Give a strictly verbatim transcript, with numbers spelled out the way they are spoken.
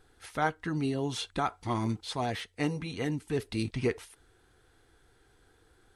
factormeals.com slash NBN50 to get